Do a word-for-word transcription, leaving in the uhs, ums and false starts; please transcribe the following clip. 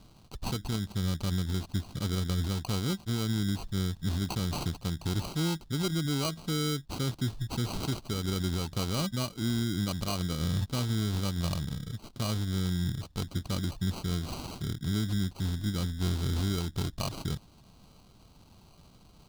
Przekręcona na grzecznych analizatorów, wyłoniliśmy zwyczajsze konkursy, żeby były łatwe przez wszystkie analizatora na i naprawdę każdy zagrany. Z każdym spotykaliśmy się z ludźmi, którzy widać, że żyją tej pasji.